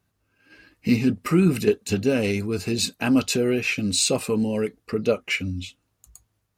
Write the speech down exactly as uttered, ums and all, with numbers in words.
He had proved it today with his amateurish and sophomoric productions.